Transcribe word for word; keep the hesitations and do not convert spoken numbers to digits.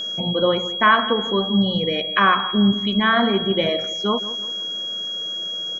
è stato fornire a un finale diverso